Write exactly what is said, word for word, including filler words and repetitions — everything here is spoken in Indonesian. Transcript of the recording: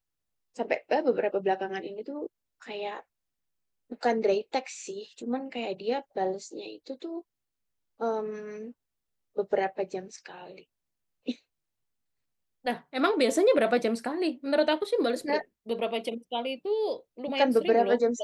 sampai eh, beberapa belakangan ini tuh kayak bukan dry text sih, cuman kayak dia balesnya itu tuh um, beberapa jam sekali. Nah, emang biasanya berapa jam sekali? Menurut aku sih balas Nggak, beberapa jam sekali itu lumayan bukan sering beberapa loh. jam